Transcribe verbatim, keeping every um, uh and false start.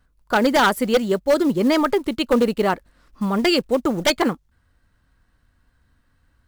கணித ஆசிரியர் எப்போதும் என்னை மட்டும் திட்டிக் கொண்டிருக்கிறார். மண்டையை போட்டு உடைக்கணும்.